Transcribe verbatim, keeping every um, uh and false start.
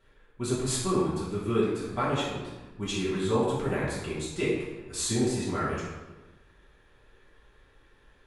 was a postponement of the verdict of banishment which he had resolved to pronounce against Dick as soon as his marriage